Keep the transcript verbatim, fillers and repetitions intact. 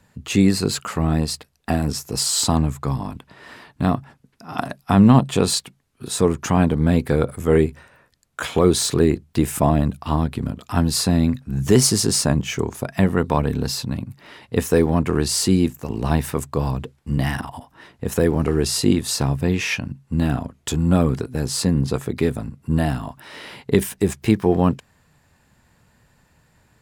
Jesus Christ as the Son of God. Now, I, I'm not just sort of trying to make a, a very closely defined argument. I'm saying this is essential for everybody listening if they want to receive the life of God now, if they want to receive salvation now, to know that their sins are forgiven now. If if people want